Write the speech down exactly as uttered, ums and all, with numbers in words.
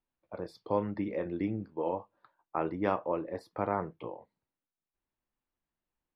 Respondi en lingvo alia ol Esperanto.